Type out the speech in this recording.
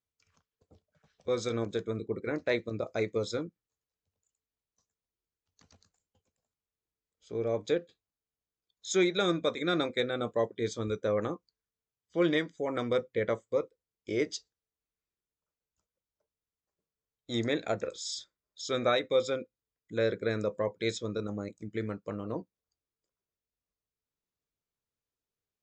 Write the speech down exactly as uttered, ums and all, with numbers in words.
Person object வந்து கொடுக்குறேன். Type வந்து ஐ பர்சன். ஸோ ஒரு ஆப்ஜெக்ட். ஸோ இதில் வந்து பார்த்தீங்கன்னா நமக்கு என்னென்ன ப்ராப்பர்ட்டிஸ் வந்து தேவைன்னா full name, phone number, date of birth, age, email address. So இந்த ஐ பர்சனில் இருக்கிற இந்த ப்ராப்பர்ட்டிஸ் வந்து நம்ம இம்ப்ளிமெண்ட் பண்ணணும்.